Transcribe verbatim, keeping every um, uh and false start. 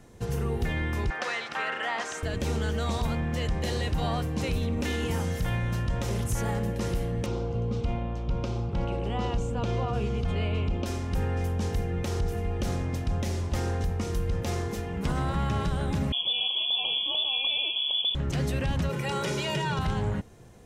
Rubo quel che resta di una notte, delle volte il mia, per sempre. Quel che resta poi di te. Ma ti ha giurato cambierà.